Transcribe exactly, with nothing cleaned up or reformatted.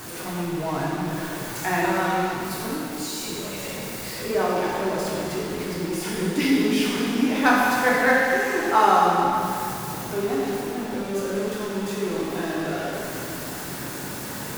Becoming one. And um, two, I think. Yeah, I'll get the rest of it too because we started dating shortly after. Um, but yeah, it was a twenty-two, and uh,